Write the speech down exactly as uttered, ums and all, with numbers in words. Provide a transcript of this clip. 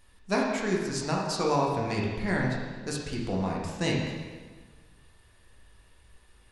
That truth is not so often made apparent as people might think.